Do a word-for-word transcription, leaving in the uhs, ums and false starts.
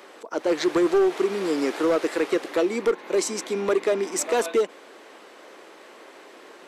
а также боевого применения крылатых ракет «Калибр» российскими моряками из Каспия